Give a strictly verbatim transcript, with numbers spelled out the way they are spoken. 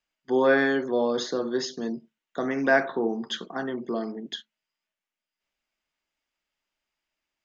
Boer war servicemen coming back home to unemployment.